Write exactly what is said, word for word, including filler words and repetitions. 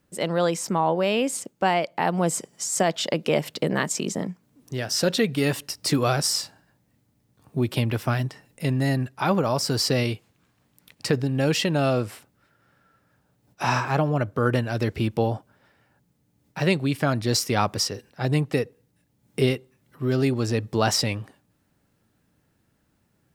in really small ways, but um, was such a gift in that season. Yeah, such a gift to us, we came to find. And then I would also say to the notion of, uh, I don't want to burden other people, I think we found just the opposite. I think that it really was a blessing